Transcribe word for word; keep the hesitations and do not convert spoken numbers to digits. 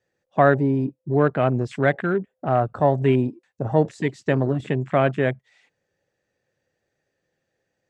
Harvey work on this record uh, called the, the Hope Six Demolition Project.